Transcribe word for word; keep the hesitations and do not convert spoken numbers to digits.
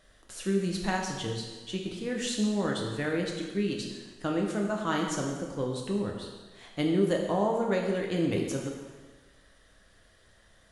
Through these passages, she could hear snores of various degrees coming from behind some of the closed doors, and knew that all the regular inmates of the